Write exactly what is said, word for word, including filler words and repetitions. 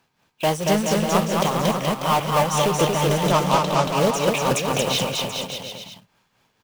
Residents of North Potomac have mostly depended on automobiles for transportation.